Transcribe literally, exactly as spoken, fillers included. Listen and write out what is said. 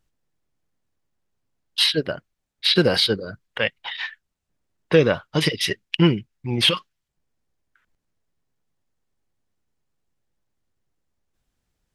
是的，是的，是的，对，对的，而且是，嗯，你说，